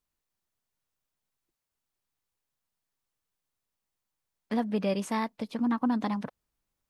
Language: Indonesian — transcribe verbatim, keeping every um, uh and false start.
Lebih dari satu, cuman aku nonton yang pertama.